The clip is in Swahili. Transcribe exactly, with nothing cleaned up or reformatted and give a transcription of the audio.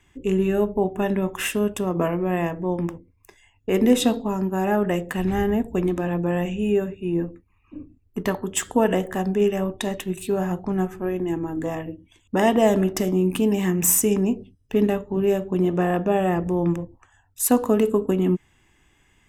iliyopo upande wa kushoto wa barabara ya Bombo. Endesha kwa angalau dakika nane kwenye barabara hiyo hiyo. Itakuchukua dakika mbili au tatu ikiwa hakuna foleni ya magari. Baada ya mita nyingine hamsini, pinda kulia kwenye barabara ya Bombo. Soko liko kwenye